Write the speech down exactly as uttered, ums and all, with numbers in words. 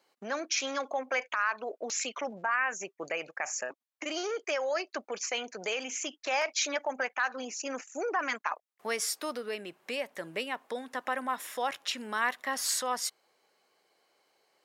não tinham completado o ciclo básico da educação. trinta e oito por cento deles sequer tinha completado o ensino fundamental. O estudo do M P também aponta para uma forte marca sócio.